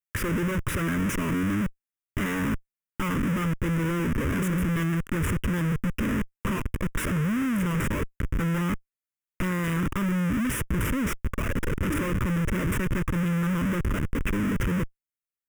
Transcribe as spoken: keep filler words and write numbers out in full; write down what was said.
Så det var också en sån eh, ja, bump in the road. Alltså för mig att jag fick väldigt mycket hat också från folk. Men jag eh, ja, mest på Facebook var det. Att folk kommenterade för att jag kom in och hade ett självförtroende.